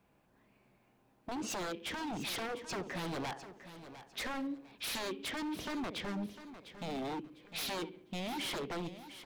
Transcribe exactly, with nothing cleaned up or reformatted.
您写春雨收就可以了。春是春天的春，雨是雨水的雨。